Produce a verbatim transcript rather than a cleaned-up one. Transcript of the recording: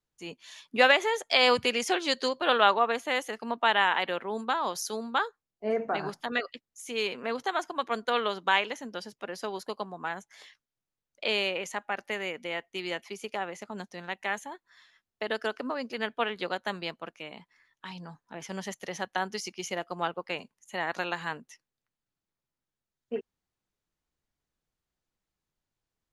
Sí. Yo a veces, eh, utilizo el YouTube, pero lo hago a veces es como para aerorumba o zumba. Epa, Me gusta, me sí, me gusta más como pronto los bailes, entonces por eso busco como más, eh, esa parte de de actividad física a veces cuando estoy en la casa, pero creo que me voy a inclinar por el yoga también porque, ay no, a veces uno se estresa tanto y sí quisiera como algo que sea relajante. sí.